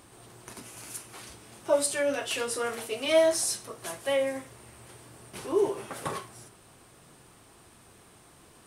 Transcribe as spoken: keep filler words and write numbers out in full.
poster that shows what everything is. Put that there. Ooh.